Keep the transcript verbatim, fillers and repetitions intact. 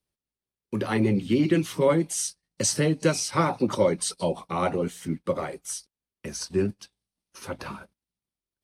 Und einen jeden freut's, es fällt das Hakenkreuz, auch Adolf fühlt bereits, es wird fatal.